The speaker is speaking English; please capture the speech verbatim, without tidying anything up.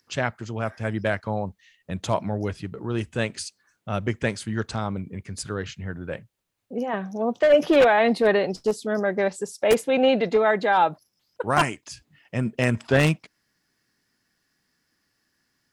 chapters, we'll have to have you back on and talk more with you. But really, thanks, uh, big thanks for your time and, and consideration here today. Yeah, well, thank you. I enjoyed it. And just remember, give us the space we need to do our job. Right. And and thank